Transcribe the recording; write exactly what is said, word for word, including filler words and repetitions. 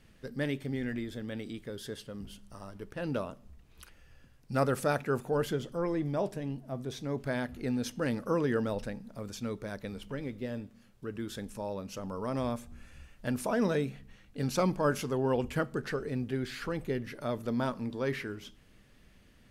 that many communities and many ecosystems uh, depend on. Another factor, of course, is early melting of the snowpack in the spring, earlier melting of the snowpack in the spring, again, reducing fall and summer runoff. And finally, in some parts of the world, temperature-induced shrinkage of the mountain glaciers